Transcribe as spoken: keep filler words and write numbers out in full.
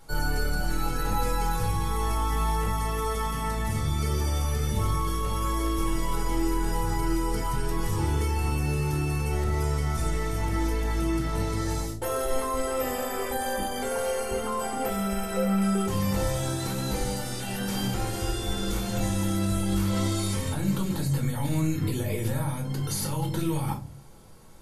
أنتم تستمعون إلى إذاعة صوت الوعي.